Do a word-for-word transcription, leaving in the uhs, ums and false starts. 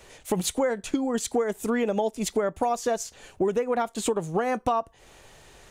from Square two or Square three in a multi-square process, where they would have to sort of ramp up